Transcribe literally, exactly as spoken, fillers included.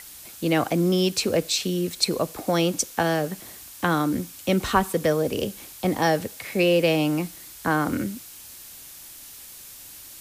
you know, a need to achieve to a point of um, impossibility and of creating um,